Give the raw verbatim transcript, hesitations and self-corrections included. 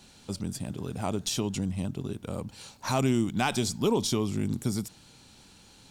husbands handle it? How do children handle it? Um, how do not just little children, because it's